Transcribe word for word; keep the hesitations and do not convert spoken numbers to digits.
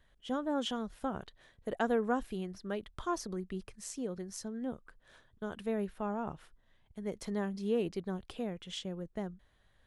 Jean Valjean thought that other ruffians might possibly be concealed in some nook, not very far off, and that Thénardier did not care to share with them.